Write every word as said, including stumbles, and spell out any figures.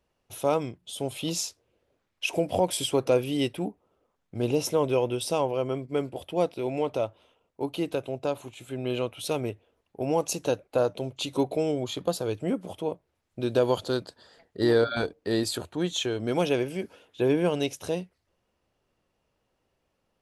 femme, son fils. Je comprends que ce soit ta vie et tout, mais laisse-le en dehors de ça. En vrai, même, même pour toi, t'es- au moins t'as. Ok, t'as ton taf où tu filmes les gens, tout ça, mais au moins, tu sais, t'as, t'as ton petit cocon, ou je sais pas, ça va être mieux pour toi de d'avoir. ta- Et, euh, et sur Twitch, euh, mais moi j'avais vu, j'avais vu un extrait.